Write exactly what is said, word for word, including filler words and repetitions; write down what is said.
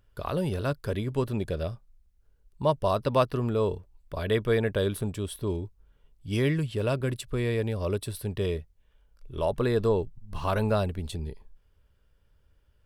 కాలం ఎలా కరిగిపోతుంది కదా! మా పాత బాత్రూంలో పాడైపోయిన టైల్స్ను చూస్తూ, ఏళ్లు ఎలా గడిచిపోయాయని ఆలోచిస్తుంటే లోపల ఏదో భారంగా అనిపించింది.